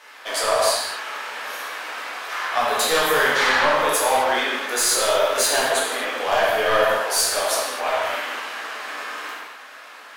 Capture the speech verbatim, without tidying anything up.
exhaust. On the tail fairing, normally it's all green. This uh, this half is painted black. There are scuffs on the black.